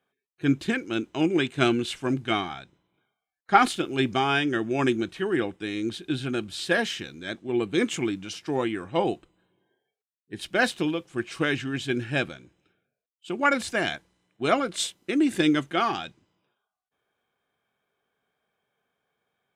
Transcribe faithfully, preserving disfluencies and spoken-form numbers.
Contentment only comes from God. Constantly buying or wanting material things is an obsession that will eventually destroy your hope. It's best to look for treasures in heaven. So what is that? Well, it's anything of God.